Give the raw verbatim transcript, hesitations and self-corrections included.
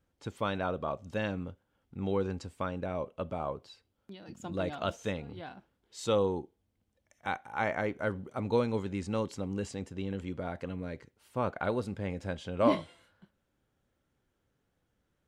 to find out about them more than to find out about yeah, like, something like else. a thing. Yeah. So I, I, I, I'm going over these notes and I'm listening to the interview back and I'm like, fuck, I wasn't paying attention at all.